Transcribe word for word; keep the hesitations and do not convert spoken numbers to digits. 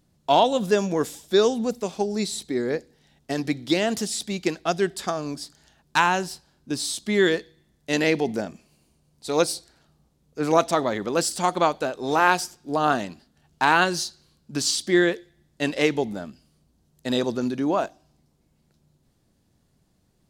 All of them were filled with the Holy Spirit and began to speak in other tongues as the Spirit enabled them. So let's, there's a lot to talk about here, but let's talk about that last line. As the Spirit enabled them. Enabled them to do what?